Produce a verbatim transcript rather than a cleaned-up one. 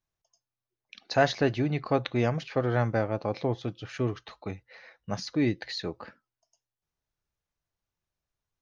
Цаашлаад Unicode-гүй ямар ч программ байгаад олон улсад зөвшөөрөгдөхгүй, насгүй эд гэсэн үг.